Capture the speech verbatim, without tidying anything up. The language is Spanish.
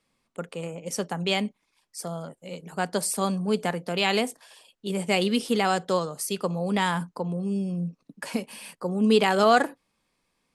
porque eso también, son, eh, los gatos son muy territoriales, y desde ahí vigilaba todo, ¿sí? Como una, como un, como un mirador